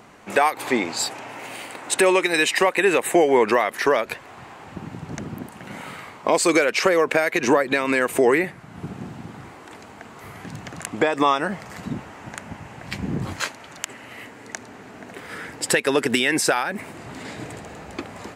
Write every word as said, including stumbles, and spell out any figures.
Dock fees. Still looking at this truck. It is a four-wheel drive truck. Also got a trailer package right down there for you. Bed liner. Let's take a look at the inside.